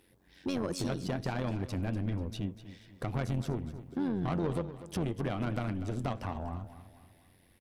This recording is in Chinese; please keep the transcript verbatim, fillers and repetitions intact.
灭火器，家家用的简单的灭火器，赶快先处理。嗯，然后如果说处理不了，那当然你就是到逃啊。